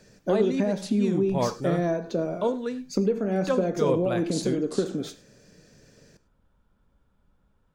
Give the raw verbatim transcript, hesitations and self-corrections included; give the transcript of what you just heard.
over I the past few you, weeks partner. at uh, Only some different aspects of what we consider suits. the Christmas